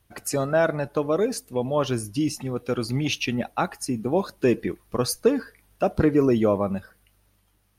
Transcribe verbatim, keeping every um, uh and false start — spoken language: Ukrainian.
Акціонерне товариство може здійснювати розміщення акцій двох типів: простих та привілейованих.